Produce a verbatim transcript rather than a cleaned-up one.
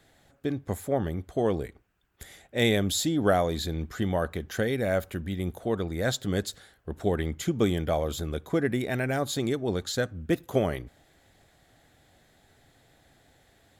been performing poorly. A M C rallies in pre-market trade after beating quarterly estimates, reporting two billion dollars in liquidity and announcing it will accept Bitcoin.